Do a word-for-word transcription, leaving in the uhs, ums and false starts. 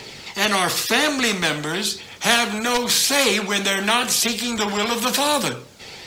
And our family members have no say when they're not seeking the will of the Father.